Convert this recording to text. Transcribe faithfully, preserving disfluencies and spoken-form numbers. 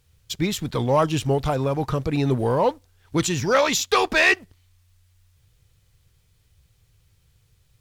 Speaks with the largest multi-level company in the world, which is really stupid.